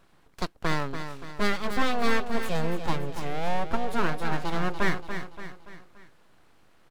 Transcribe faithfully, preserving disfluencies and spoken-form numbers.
这个那 F 一 呢，不仅本职工作做得非常的棒，